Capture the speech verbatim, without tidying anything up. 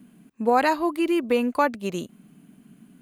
ᱵᱚᱨᱟᱦᱚᱜᱤᱨᱤ ᱵᱷᱮᱝᱠᱚᱴᱟ ᱜᱤᱨᱤ